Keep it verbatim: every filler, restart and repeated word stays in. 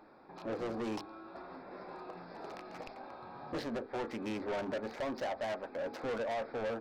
This is the this is the Portuguese one, but it's from South Africa. It's for the R four.